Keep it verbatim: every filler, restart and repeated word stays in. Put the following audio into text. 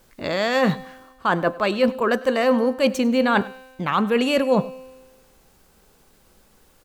அந்த பையன் குளத்துல மூக்கை சிந்தினான். நாம் வெளியேறுவோம்.